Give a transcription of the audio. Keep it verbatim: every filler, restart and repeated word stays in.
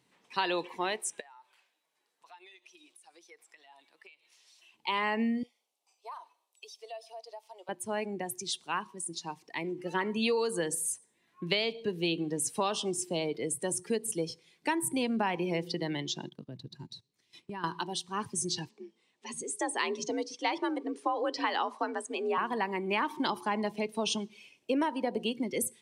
Carlo Kreuzberg. Wrangelkiez, habe ich jetzt gelernt. Okay. Ähm, ja, ich will euch heute davon überzeugen, dass die Sprachwissenschaft ein grandioses, weltbewegendes Forschungsfeld ist, das kürzlich ganz nebenbei die Hälfte der Menschheit gerettet hat. Ja, aber Sprachwissenschaften, was ist das eigentlich? Da möchte ich gleich mal mit einem Vorurteil aufräumen, was mir in jahrelanger nervenaufreibender Feldforschung immer wieder begegnet ist.